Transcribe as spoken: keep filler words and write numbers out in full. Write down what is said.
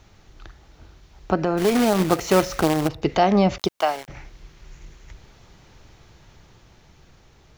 подавление боксерского воспитания в китае